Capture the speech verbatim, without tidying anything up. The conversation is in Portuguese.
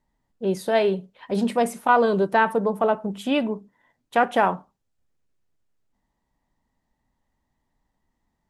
É isso aí. A gente vai se falando, tá? Foi bom falar contigo. Tchau, tchau.